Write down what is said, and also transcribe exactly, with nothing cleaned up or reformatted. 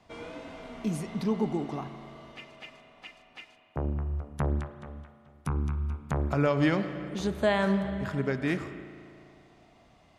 iz drugog ugla. I love you. Je t'aime. Ich liebe dich.